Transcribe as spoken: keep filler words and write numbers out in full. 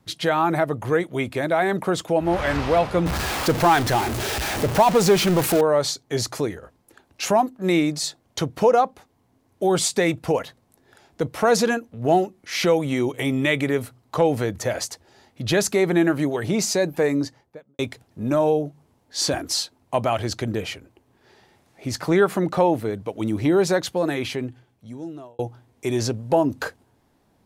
John, have a great weekend. I am Chris Cuomo, and welcome to Primetime. The proposition before us is clear. Trump needs to put up or stay put. The president won't show you a negative COVID test. He just gave an interview where he said things that make no sense about his condition. He's clear from COVID, but when you hear his explanation, you will know it is a bunk.